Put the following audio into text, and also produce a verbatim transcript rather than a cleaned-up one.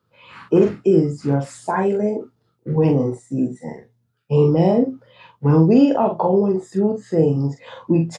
It is your silent winning season. Amen. When we are going through things, we